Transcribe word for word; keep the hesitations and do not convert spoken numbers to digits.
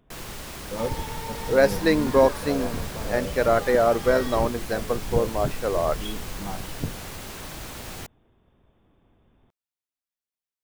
Wrestling, boxing, and karate are well known examples for martial arts.